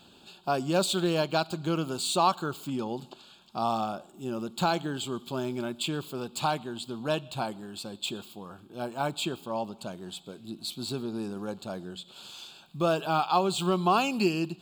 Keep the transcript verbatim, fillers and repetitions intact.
Uh, yesterday, I got to go to the soccer field. Uh, you know, the Tigers were playing, and I cheer for the Tigers, the Red Tigers I cheer for. I, I cheer for all the Tigers, but specifically the Red Tigers. But uh, I was reminded